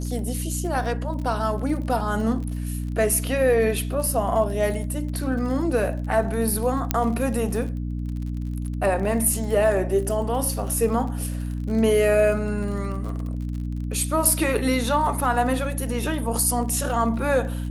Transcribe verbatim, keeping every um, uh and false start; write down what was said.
qui est difficile à répondre par un oui ou par un non. Parce que je pense en, en réalité, tout le monde a besoin un peu des deux. Euh, même s'il y a euh, des tendances forcément. Mais euh, je pense que les gens, enfin la majorité des gens, ils vont ressentir un peu